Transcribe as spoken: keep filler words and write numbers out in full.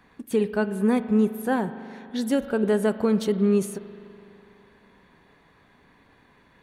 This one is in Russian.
Тель, как знать, Ница ждет, когда закончат дни с...